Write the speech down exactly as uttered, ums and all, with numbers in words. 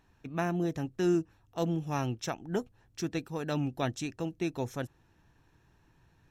ba mươi tháng tư, ông Hoàng Trọng Đức, Chủ tịch Hội đồng Quản trị Công ty Cổ phần